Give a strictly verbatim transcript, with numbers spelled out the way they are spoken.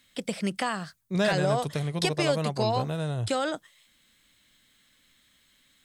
και τεχνικά ναι, καλό ναι, ναι, το τεχνικό και το ποιοτικό ναι, ναι, ναι. και όλο.